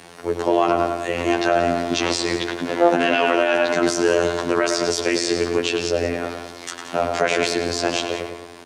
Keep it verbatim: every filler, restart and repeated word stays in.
We pull on the anti-G suit, and then over that comes the, the rest of the spacesuit, which is a uh, pressure suit essentially.